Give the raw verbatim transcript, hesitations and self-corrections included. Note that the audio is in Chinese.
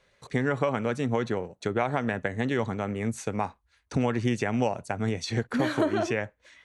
平时喝很多进口酒，酒标上面本身就有很多名词嘛，通过这期节目咱们也去科普一些